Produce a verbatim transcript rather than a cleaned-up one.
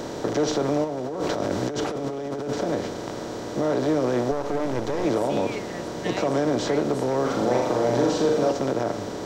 or just at a normal work time. They just couldn't believe it had finished. You know, they'd walk around the days almost. They'd come in and sit at the board and walk around, just as if nothing had happened.